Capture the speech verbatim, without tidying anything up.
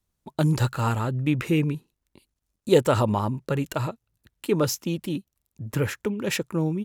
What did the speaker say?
अन्धकारात् बिभेमि यतः मां परितः किमस्तीति द्रष्टुं न शक्नोमि।